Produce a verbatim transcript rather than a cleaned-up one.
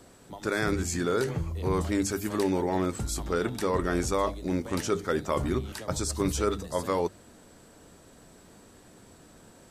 Trei ani de zile, pe inițiativele unor oameni superbi de a organiza un concert caritabil. Acest concert avea o